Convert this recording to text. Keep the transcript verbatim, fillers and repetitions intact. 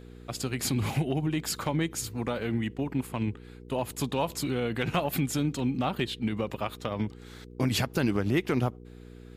Asterix und Obelix Comics, wo da irgendwie Boten von Dorf zu Dorf zu, äh, gelaufen sind und Nachrichten überbracht haben. Und ich habe dann überlegt und habe